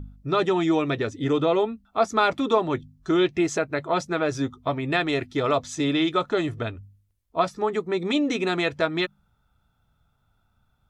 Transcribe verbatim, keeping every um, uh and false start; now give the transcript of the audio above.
Nagyon jól megy az irodalom, azt már tudom, hogy költészetnek azt nevezzük, ami nem ér ki a lap széléig a könyvben. Azt mondjuk még mindig nem értem, miért...